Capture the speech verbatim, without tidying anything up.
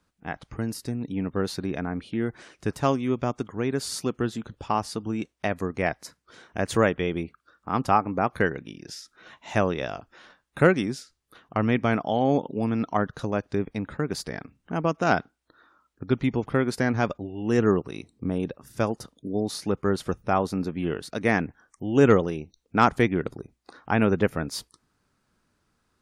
at Princeton University, and I'm here to tell you about the greatest slippers you could possibly ever get. That's right, baby. I'm talking about Krugies. Hell yeah. Krugies are made by an all-woman art collective in Kyrgyzstan. How about that? The good people of Kyrgyzstan have literally made felt wool slippers for thousands of years. Again, literally, not figuratively. I know the difference.